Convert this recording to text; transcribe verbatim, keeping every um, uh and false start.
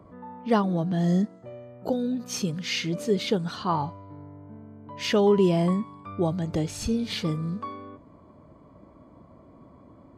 让我们恭请十字圣号，收敛我们的心神。